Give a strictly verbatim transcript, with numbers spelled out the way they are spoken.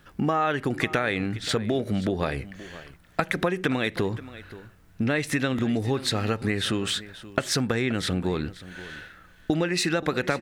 maaari kong kitain sa buong kong buhay. At kapalit ng mga ito, nais nilang lumuhod sa harap ni Jesus at sambahin ang sanggol. Umalis sila pagkatapos